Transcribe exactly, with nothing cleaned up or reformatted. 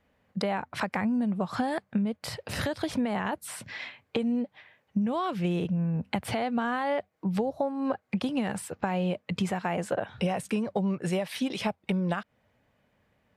der vergangenen Woche mit Friedrich Merz in Norwegen. Erzähl mal, worum ging es bei dieser Reise? Ja, es ging um sehr viel. Ich habe im Nach